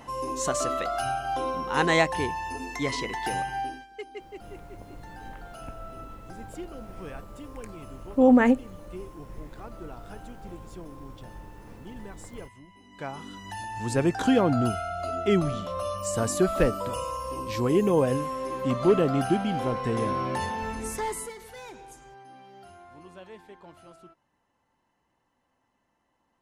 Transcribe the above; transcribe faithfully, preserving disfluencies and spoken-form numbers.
Ça se fait. Maana yake yasherekewa. Vous étiez nombreux à témoigner de votre oh fidélité au programme de la radio-télévision Umoja. Mille merci à vous, car vous avez cru en nous. Et oui, ça se fait. Joyeux Noël et bonne année deux mille vingt et un. Ça se fait. Vous nous avez fait confiance tout